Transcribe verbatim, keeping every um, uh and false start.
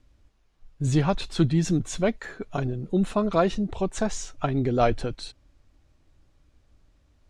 Sie hat zu diesem Zweck einen umfangreichen Prozess eingeleitet.